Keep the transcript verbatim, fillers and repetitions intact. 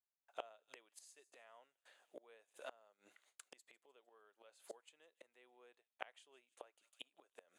uh, they would sit down with um, these people that were less fortunate, and they would actually like eat with them.